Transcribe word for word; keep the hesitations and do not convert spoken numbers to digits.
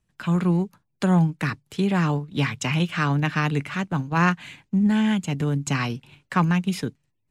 เขารู้ตรงกับที่เราอยากจะให้เขานะคะหรือคาดหวังว่าน่าจะโดนใจเขามากที่สุด